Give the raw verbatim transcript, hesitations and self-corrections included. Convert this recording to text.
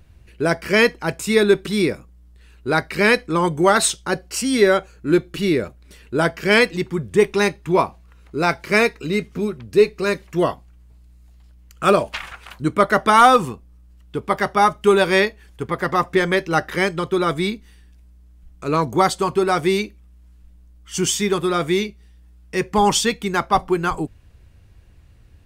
La crainte attire le pire. La crainte, l'angoisse attire le pire. La crainte, li pour déclinque toi. La crainte, li pour déclinque toi. Alors, nous pas capable, tu pas capable de tolérer, tu pas capable de permettre la crainte dans ta vie, l'angoisse dans ta vie, souci dans ta vie, et penser qu'il n'a pas point.